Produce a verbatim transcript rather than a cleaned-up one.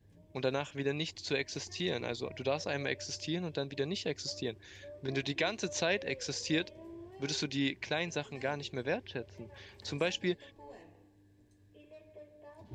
und danach wieder nicht zu existieren. Also du darfst einmal existieren und dann wieder nicht existieren. Wenn du die ganze Zeit existiert, würdest du die kleinen Sachen gar nicht mehr wertschätzen. Zum Beispiel,